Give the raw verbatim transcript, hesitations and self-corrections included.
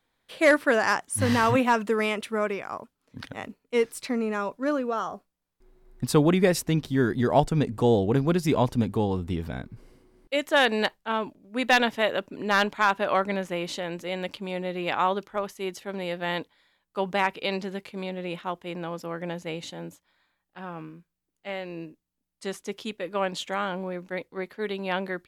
care for that. So now we have the Ranch Rodeo, okay. and it's turning out really well. And so what do you guys think your, your ultimate goal, what what is the ultimate goal of the event? It's a, um, we benefit the nonprofit organizations in the community. All the proceeds from the event go back into the community, helping those organizations. Um, and just to keep it going strong, we're re- recruiting younger